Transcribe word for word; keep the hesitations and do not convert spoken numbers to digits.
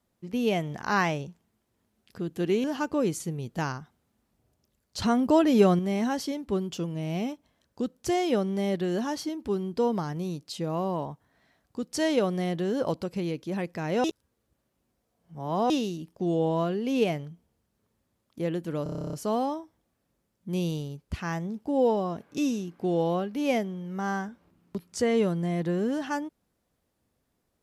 恋爱 그들이 하고 있습니다. 장거리 연애 하신 분 중에 국제 연애를 하신 분도 많이 있죠. 국제 연애를 어떻게 얘기할까요? 어, 异国恋 예를 들어서 你谈过异国恋吗? 국제 연애를 한